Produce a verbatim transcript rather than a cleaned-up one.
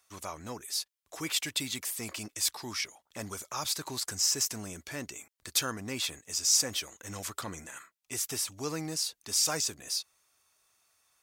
without notice. Quick strategic thinking is crucial, and with obstacles consistently impending, determination is essential in overcoming them. It's this willingness, decisiveness,